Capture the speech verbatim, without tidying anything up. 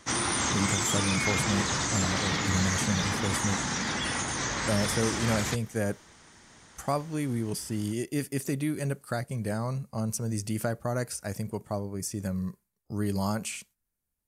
federal enforcement, uh, or international enforcement. Uh, so, you know, I think that probably we will see, if, if they do end up cracking down on some of these DeFi products, I think we'll probably see them relaunch